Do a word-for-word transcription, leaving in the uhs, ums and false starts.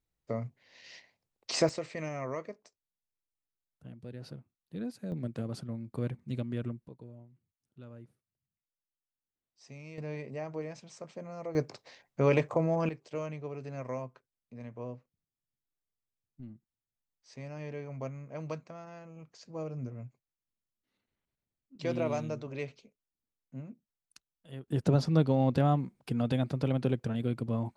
So, quizás Surfing on a Rocket. También podría ser. Yo creo que ese es un buen tema para hacerlo un cover y cambiarle un poco la vibe. Sí, creo que ya podría ser Surfing on a Rocket. Pero él es como electrónico, pero tiene rock y tiene pop. Mm. Sí, no, yo creo que es un buen, es un buen tema el que se puede aprender, weón. ¿Qué otra banda tú Y crees que...? ¿Mm? eh, estoy pensando como temas que no tengan tanto elemento electrónico y que podamos